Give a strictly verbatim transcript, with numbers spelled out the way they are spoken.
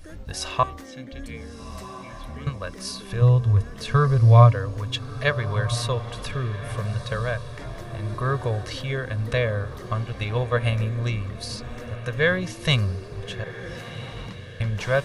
This hot scented air leaves runlets filled with turbid water which everywhere soaked through from the Terek and gurgled here and there under the overhanging leaves. But the very thing which had become dreadful